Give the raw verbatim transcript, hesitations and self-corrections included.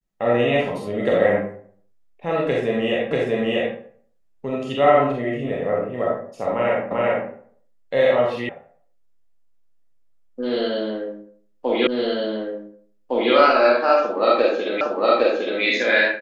เอาในแง่ของสึนามิก่อนแล้วกันถ้ามันเกิดสึนามิอะเกิดสึนามิอะคุณคิดว่ามันจะมีวิธีไหนบ้างที่แบบสามารถสามารถเออเอาชีวิตอืมผมคิดว่านะถ้าสมมติว่าเกิดสึนามิสมมติว่าเกิดสึนามิใช่ไหม